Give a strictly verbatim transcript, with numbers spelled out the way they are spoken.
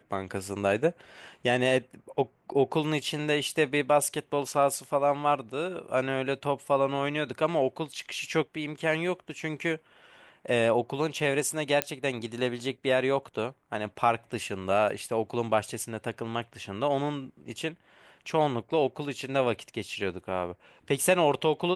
Bankasındaydı. Yani et- ok- okulun içinde işte bir basketbol sahası falan vardı. Hani öyle top falan oynuyorduk ama okul çıkışı çok bir imkan yoktu çünkü e, okulun çevresine gerçekten gidilebilecek bir yer yoktu. Hani park dışında işte okulun bahçesinde takılmak dışında onun için çoğunlukla okul içinde vakit geçiriyorduk abi. Peki sen ortaokulu